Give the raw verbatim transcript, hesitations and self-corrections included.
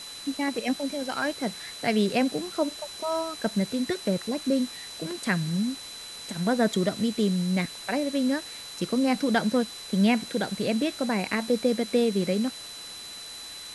Thực ra thì em không theo dõi thật, tại vì em cũng không không có cập nhật tin tức về Blackpink, cũng chẳng chẳng bao giờ chủ động đi tìm nhạc Blackpink á, chỉ có nghe thụ động thôi. Thì nghe thụ động thì em biết có bài a pê tê pê tê gì đấy nó